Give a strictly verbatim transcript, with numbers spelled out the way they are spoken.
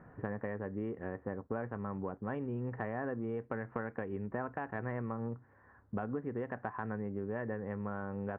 Misalnya kayak tadi uh, server sama buat mining, saya lebih prefer ke Intel Kak, karena emang bagus gitu ya ketahanannya juga, dan emang nggak